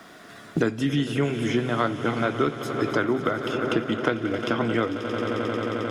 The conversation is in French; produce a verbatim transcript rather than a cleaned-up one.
La division du général Bernadotte est à Laubach, capitale de la Carniole.